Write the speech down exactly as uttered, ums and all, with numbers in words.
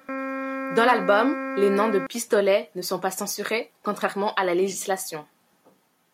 Dans l'album, les noms de pistolets ne sont pas censurés, contrairement à la législation.